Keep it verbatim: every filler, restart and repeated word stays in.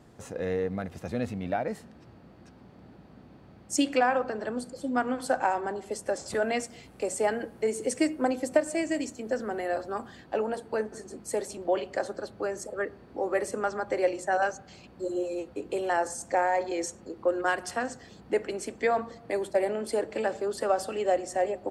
Eh, ¿Manifestaciones similares? Sí, claro, tendremos que sumarnos a, a manifestaciones que sean, es, es que manifestarse es de distintas maneras, ¿no? Algunas pueden ser simbólicas, otras pueden ser o verse más materializadas eh, en las calles, eh, con marchas. De principio, me gustaría anunciar que la F E U se va a solidarizar y a